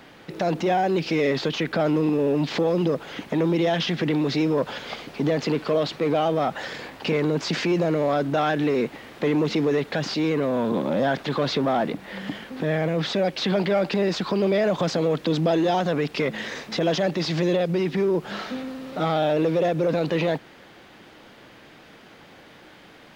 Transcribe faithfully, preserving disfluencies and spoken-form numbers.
Tanti anni che sto cercando un, un fondo e non mi riesce per il motivo che Denzi Niccolò spiegava, che non si fidano a darli per il motivo del casino e altre cose varie. Anche, anche secondo me è una cosa molto sbagliata, perché se la gente si fiderebbe di più uh, leverebbero tanta gente.